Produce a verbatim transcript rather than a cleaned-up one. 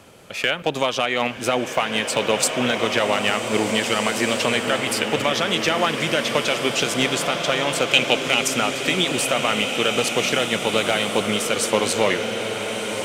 się podważają zaufanie co do wspólnego działania również w ramach Zjednoczonej Prawicy. Podważanie działań widać chociażby przez niewystarczające tempo prac nad tymi ustawami, które bezpośrednio podlegają pod Ministerstwo Rozwoju.